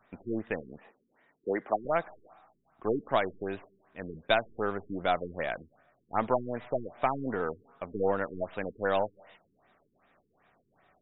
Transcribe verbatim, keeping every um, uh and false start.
three things: great products, great prices, and the best service you've ever had. I'm Brian Scott, founder of Door Net Wrestling Apparel.